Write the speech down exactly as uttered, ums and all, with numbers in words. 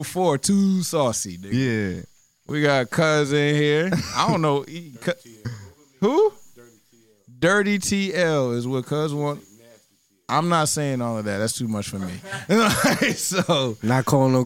Four, too saucy, nigga. Yeah. We got Cuz in here. I don't know. He, who? Dirty T L is what Cuz want. I'm not saying all of that. That's too much for me. So not calling no